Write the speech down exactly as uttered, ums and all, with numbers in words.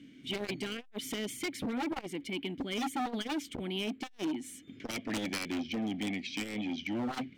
Jerry Dyer says six robberies have taken place in the last twenty-eight days. Property that is generally being exchanged as jewelry